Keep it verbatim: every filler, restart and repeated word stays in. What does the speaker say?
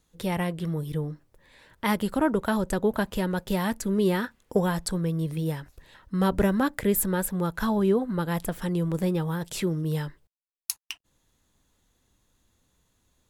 kĩa rangi mũirũ. Angĩkorwo ndũkahota gũka kĩama kĩa atumia, ũgatũmenyithia. Mambura ma Christmas mwaka ũyũ magatabanio mũthenya wa Kiumia.